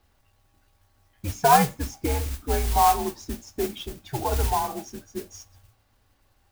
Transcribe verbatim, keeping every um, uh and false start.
Besides the standard gray model of SidStation, two other models exist.